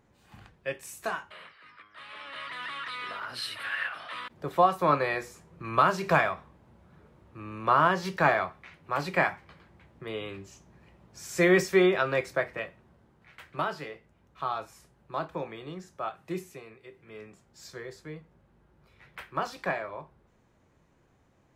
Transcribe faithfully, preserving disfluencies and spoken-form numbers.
Let's start! マジかよ。The first one is マジかよ。マジかよ。マジかよ means seriously unexpected. マジ has multiple meanings, but this scene it means seriously. マジかよ